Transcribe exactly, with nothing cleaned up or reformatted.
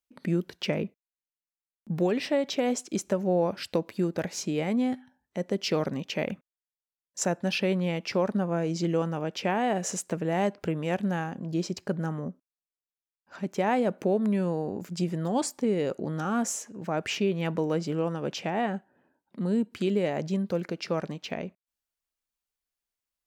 пьют чай. Большая часть из того, что пьют россияне, это черный чай. Соотношение черного и зеленого чая составляет примерно десять к одному. Хотя я помню, в девяностые у нас вообще не было зеленого чая, мы пили один только черный чай.